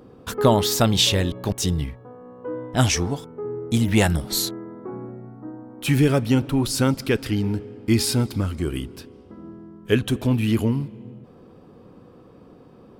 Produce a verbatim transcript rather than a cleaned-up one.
L'archange Saint-Michel continue. Un jour, il lui annonce: Tu verras bientôt Sainte Catherine et Sainte Marguerite. Elles te conduiront